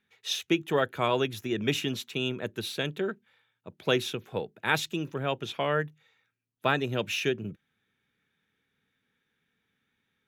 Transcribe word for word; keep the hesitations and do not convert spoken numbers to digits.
Speak to our colleagues, the admissions team at the center, a place of hope. Asking for help is hard. Finding help shouldn't.